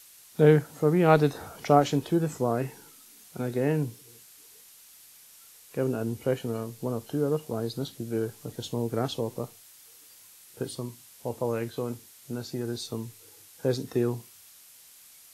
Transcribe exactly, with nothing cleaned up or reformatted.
Now for we added traction to the fly, and again giving it an impression of one or two other flies, and this could be like a small grasshopper. Put some hopper legs on, and this here is some pheasant tail